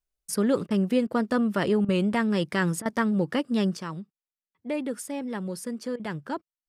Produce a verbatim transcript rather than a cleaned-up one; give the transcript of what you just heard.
Số lượng thành viên quan tâm và yêu mến đang ngày càng gia tăng một cách nhanh chóng. Đây được xem là một sân chơi đẳng cấp,